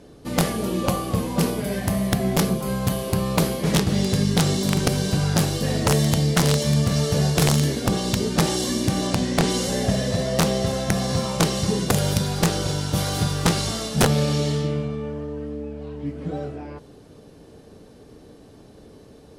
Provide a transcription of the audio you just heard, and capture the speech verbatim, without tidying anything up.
Because I